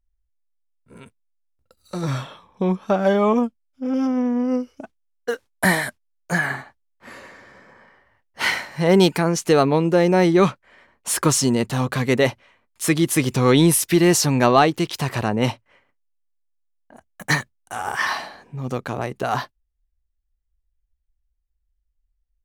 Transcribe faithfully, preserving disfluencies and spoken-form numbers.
おはよう。絵に関しては問題ないよ。少し寝たおかげで次々とインスピレーションが湧いてきたからね。あ、喉乾いた。